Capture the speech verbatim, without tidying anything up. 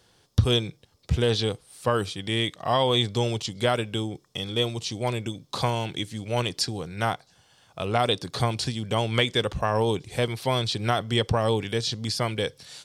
putting pleasure first, you dig? Always doing what you got to do and letting what you want to do come if you want it to or not. Allow that to come to you. Don't make that a priority. Having fun should not be a priority. That should be something that